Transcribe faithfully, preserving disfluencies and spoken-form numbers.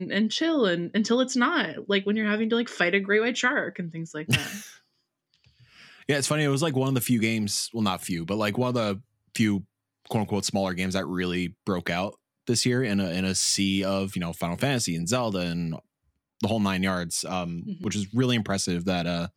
and chill and until it's not, like when you're having to like fight a great white shark and things like that. Yeah, it's funny. It was like one of the few games, well, not few, but like one of the few quote unquote smaller games that really broke out this year in a in a sea of, you know, Final Fantasy and Zelda and the whole nine yards, um, mm-hmm. which is really impressive that uh